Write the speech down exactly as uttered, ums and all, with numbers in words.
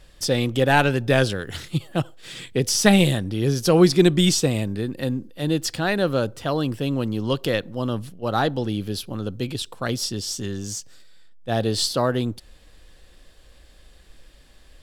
saying, get out of the desert. You know, it's sand. It's always going to be sand. And, and, and it's kind of a telling thing when you look at one of what I believe is one of the biggest crises that is starting to